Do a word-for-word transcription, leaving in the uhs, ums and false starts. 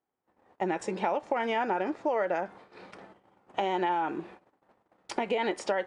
and that's in California, not in Florida. And um, again, it starts